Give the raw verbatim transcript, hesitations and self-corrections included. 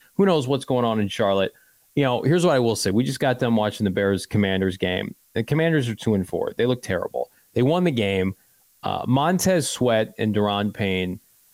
who knows what's going on in Charlotte. You know, here's what I will say. We just got done watching the Bears-Commanders game. The Commanders are two and four. They look terrible. They won the game. Uh, Montez Sweat and Daron Payne